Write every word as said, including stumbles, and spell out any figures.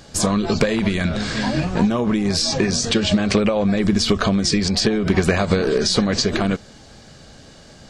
It's their own little baby, and, and nobody is, is judgmental at all. Maybe this will come in season two because they have a somewhere to kind of